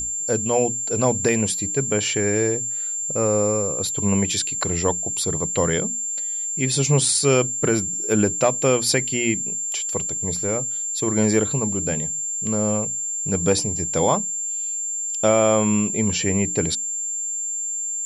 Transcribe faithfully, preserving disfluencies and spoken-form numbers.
едно от, една от дейностите беше а, астрономически кръжок, обсерватория. И всъщност през летата, всеки четвъртък, мисля, се организираха наблюдения на небесните тела. А, имаше едни телескопи.